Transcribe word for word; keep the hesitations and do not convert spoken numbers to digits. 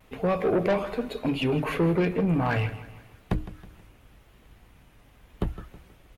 Februar beobachtet und Jungvögel im Mai.